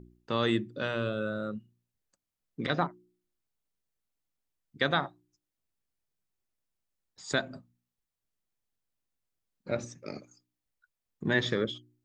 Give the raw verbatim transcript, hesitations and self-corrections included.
طيب آه جدع. جدع. السقا. بس آه. ماشي يا باشا.